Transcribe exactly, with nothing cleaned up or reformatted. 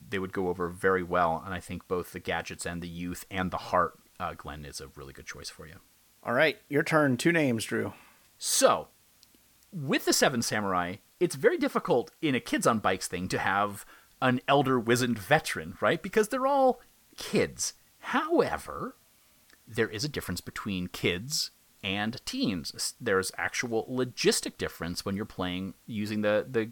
they would go over very well. And I think both the gadgets and the youth and the heart, uh, Glenn, is a really good choice for you. All right, your turn. Two names, Drew. So, with the Seven Samurai, it's very difficult in a Kids on Bikes thing to have an elder wizened veteran, right? Because they're all kids. However, there is a difference between kids and teens. There's actual logistic difference when you're playing using the, the